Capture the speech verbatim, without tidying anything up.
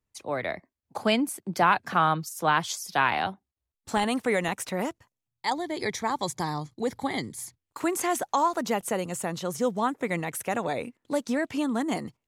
order. Quince.com slash style. Planning for your next trip? Elevate your travel style with Quince. Quince has all the jet-setting essentials you'll want for your next getaway, like European linen,